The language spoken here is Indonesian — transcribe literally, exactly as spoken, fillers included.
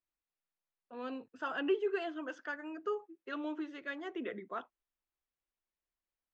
Temen sa ada juga yang sampai sekarang itu ilmu fisikanya tidak dipak